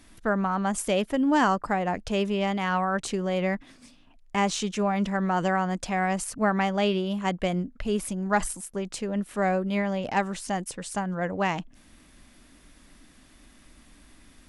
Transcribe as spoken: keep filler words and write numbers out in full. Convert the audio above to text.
for Mama safe and well," cried Octavia an hour or two later, as she joined her mother on the terrace, where my lady had been pacing restlessly to and fro nearly ever since her son rode away.